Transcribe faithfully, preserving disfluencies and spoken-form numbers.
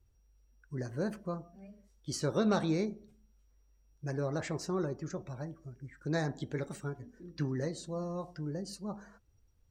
ou la veuve, quoi, oui. qui se remariait. Mais alors la chanson, elle est toujours pareille, quoi. Je connais un petit peu le refrain. Tous les soirs, tous les soirs.